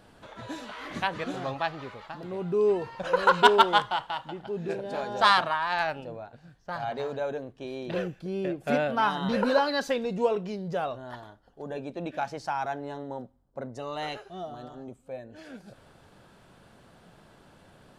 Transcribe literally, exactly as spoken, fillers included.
Kaget tuh Bang Panji tuh kan. Menuduh, menuduh, dituduhnya. Saran. Coba. Saran. Nah, dia udah dengki. Dengki, fitnah. Nah. Dibilangnya saya ini jual ginjal. Nah, udah gitu dikasih saran yang memperjelek uh. main OnlyFans.